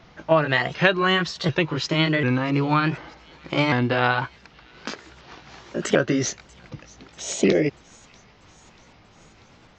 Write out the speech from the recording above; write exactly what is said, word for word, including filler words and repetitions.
automatic headlamps, which I think were standard in ninety-one. And uh, let's go with these series.